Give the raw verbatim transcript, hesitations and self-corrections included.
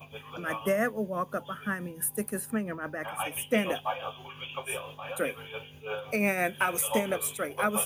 And my dad would walk up behind me and stick his finger in my back and say, stand up straight. And I would stand up straight. I was